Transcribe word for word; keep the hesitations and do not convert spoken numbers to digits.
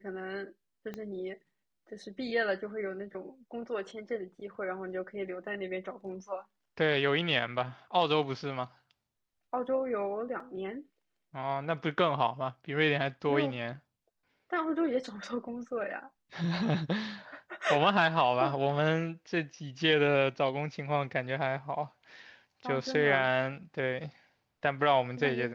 可能就是你就是毕业了就会有那种工作签证的机会，然后你就可以留在那边找工作。对，有一年吧。澳洲不是吗？澳洲有两年。哦，那不是更好吗？比瑞典还多一年。但澳洲也找不到工作呀。我们还好吧，我们这几届的找工情况感觉还好，就虽然、哦、对，但不知道我们这一届怎